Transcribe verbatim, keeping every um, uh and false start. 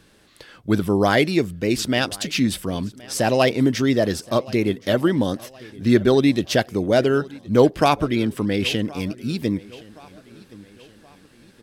With a variety of base maps to choose from, satellite imagery that is updated every month, the ability to check the weather, know property information, and even